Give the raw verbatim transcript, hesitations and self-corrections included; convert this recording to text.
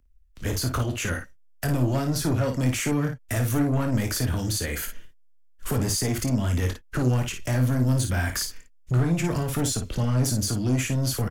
It's a culture, and the ones who help make sure everyone makes it home safe. For the safety-minded who watch everyone's backs, Grainger offers supplies and solutions for